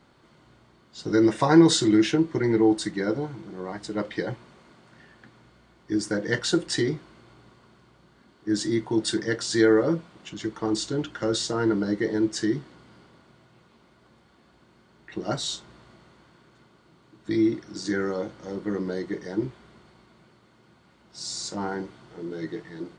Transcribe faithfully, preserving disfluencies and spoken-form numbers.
So then the final solution, putting it all together, I'm going to write it up here, is that x of t is equal to x zero, which is your constant, cosine omega nt, plus v zero over omega n sine omega nt.